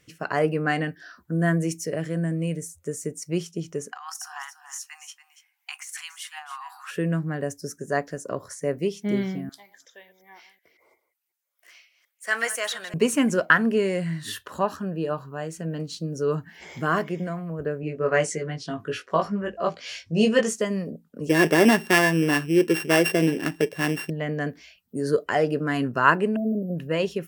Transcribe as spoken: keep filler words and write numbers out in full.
verallgemeinern und dann sich zu erinnern, nee, das, das ist jetzt wichtig, das auszuhalten, das finde ich, find ich extrem schwer. Auch schön nochmal, dass du es gesagt hast, auch sehr wichtig. Mhm. Ja. Extrem, ja. Jetzt haben wir es ja schon ein bisschen so angesprochen, wie auch weiße Menschen so wahrgenommen oder wie über weiße Menschen auch gesprochen wird oft. Wie wird es denn, ja, deiner Erfahrung nach, wird es Weißsein in afrikanischen Ländern so allgemein wahrgenommen und welche